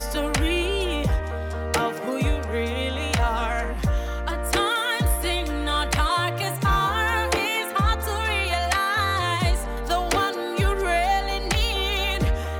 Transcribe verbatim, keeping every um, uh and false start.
Story of who you really are. At times in our darkest hour, it's hard to realize the one you really need